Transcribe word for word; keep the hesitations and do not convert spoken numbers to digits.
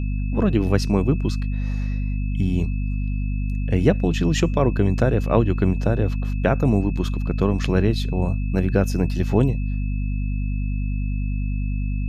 Вроде бы восьмой выпуск. И я получил еще пару комментариев, аудиокомментариев к пятому выпуску, в котором шла речь о навигации на телефоне.